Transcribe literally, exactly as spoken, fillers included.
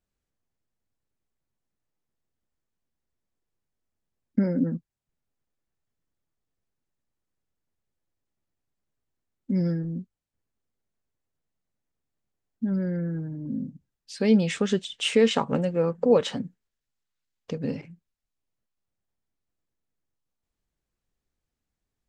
嗯嗯嗯嗯，所以你说是缺少了那个过程，对不对？